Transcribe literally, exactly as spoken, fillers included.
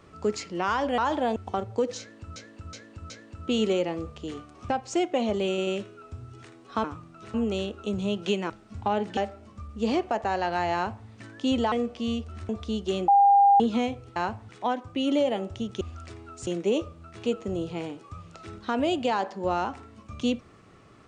कुछ लाल लाल रंग और कुछ पीले रंग की। सबसे पहले हम हमने इन्हें गिना और यह पता लगाया कि लाल रंग की की गेंद है और पीले रंग की गेंदें कितनी हैं। हमें ज्ञात हुआ कि